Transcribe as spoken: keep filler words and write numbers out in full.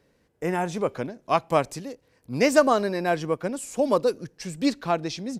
Enerji Bakanı AK Partili, ne zamanın Enerji Bakanı? Soma'da üç yüz bir kardeşimiz